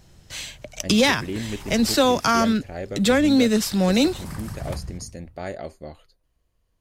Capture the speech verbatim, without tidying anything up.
Yeah, and so um, joining me this morning